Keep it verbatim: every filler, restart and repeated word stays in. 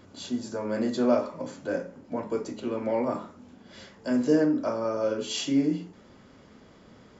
she's the manager lah of that one particular mall lah and then uh she